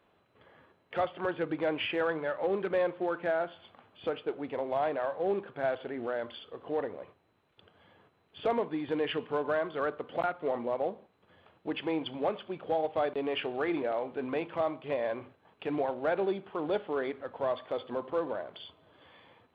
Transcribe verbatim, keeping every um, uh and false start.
Customers have begun sharing their own demand forecasts such that we can align our own capacity ramps accordingly. Some of these initial programs are at the platform level, which means once we qualify the initial radio, then MACOM can, can more readily proliferate across customer programs.